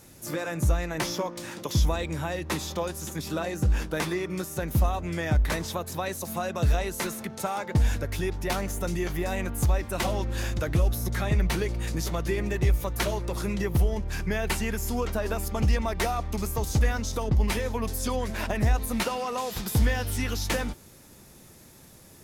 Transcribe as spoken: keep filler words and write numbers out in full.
Es wäre dein Sein ein Schock, doch Schweigen heilt nicht, Stolz ist nicht leise. Dein Leben ist ein Farbenmeer, kein Schwarz-Weiß auf halber Reise. Es gibt Tage, da klebt die Angst an dir wie eine zweite Haut. Da glaubst du keinem Blick, nicht mal dem, der dir vertraut. Doch in dir wohnt mehr als jedes Urteil, das man dir mal gab. Du bist aus Sternstaub und Revolution, ein Herz im Dauerlauf, du bist mehr als ihre Stempel.